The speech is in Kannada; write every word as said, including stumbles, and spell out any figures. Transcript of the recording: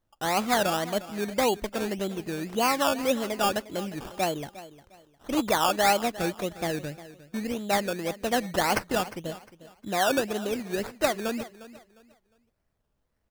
ಆಹಾರ ಮತ್ತು ನುರಿದ ಉಪಕರಣದೊಂದಿಗೆ ಯಾವಾಗಲೂ ಹೆಣಗಾಡಕ್ ನನ್ಗೆ ಇಷ್ಟ ಇಲ್ಲ. ಫ್ರಿಜ್ ಆಗಾಗ ಕೈ ಕೊಡ್ತಾ ಇದೆ. ಇದರಿಂದ ನನ್ನ ಒತ್ತಡ ಜಾಸ್ತಿ ಆಗ್ತಿದೆ. ನಾನು ಅದ್ರ ಮೇಲೆ ಎಷ್ಟು ಅವಲಂಬಿ